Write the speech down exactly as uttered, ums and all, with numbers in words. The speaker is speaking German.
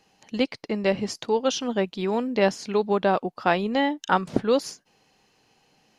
liegt in der historischen Region der Sloboda Ukraine am Fluss